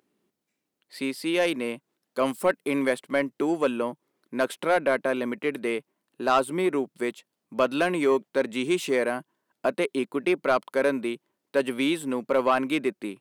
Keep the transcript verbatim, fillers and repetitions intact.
ਸੀ ਸੀ ਆਈ ਨੇ comfort investment to ਵੱਲੋਂ Nxtra data limited ਦੇ ਲਾਜ਼ਮੀ ਰੂਪ ਵਿੱਚ ਬਦਲਣਯੋਗ ਤਰਜੀਹੀ ਸ਼ੇਅਰਾਂ ਅਤੇ ਇਕੁਇਟੀ ਪ੍ਰਾਪਤ ਕਰਨ ਦੀ ਤਜਵੀਜ਼ ਨੂੰ ਪ੍ਰਵਾਨਗੀ ਦਿੱਤੀ।